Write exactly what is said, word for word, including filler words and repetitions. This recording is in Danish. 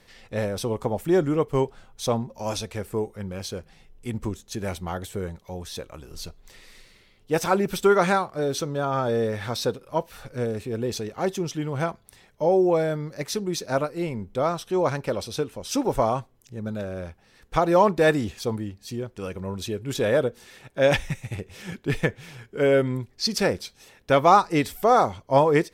Så der kommer flere lytter på, som også kan få en masse input til deres markedsføring og salg og ledelse. Jeg tager lige et par stykker her, som jeg har sat op. Jeg læser i iTunes lige nu her. Og øh, eksempelvis er der en, der skriver, at han kalder sig selv for superfar. Jamen, øh, party on daddy, som vi siger. Det ved jeg ikke, om nogen der siger. Nu siger jeg det. det øh, citat. Der var et før og et